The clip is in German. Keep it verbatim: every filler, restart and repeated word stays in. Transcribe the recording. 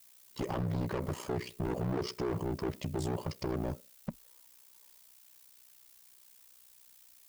Die Anlieger befürchten Ruhestörungen durch die Besucherströme.